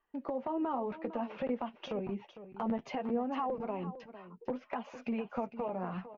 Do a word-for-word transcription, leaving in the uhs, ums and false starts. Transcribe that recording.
Gofal mawr gyda phreifatrwydd a materion hawlfraint wrth gasglu corpora.